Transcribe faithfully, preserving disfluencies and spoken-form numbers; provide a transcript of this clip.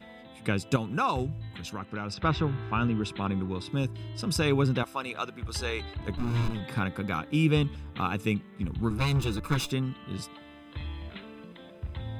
If you guys don't know, Chris Rock put out a special, finally responding to Will Smith. Some say it wasn't that funny. Other people say that mm, kind of got even. Uh, I think, you know, revenge as a Christian is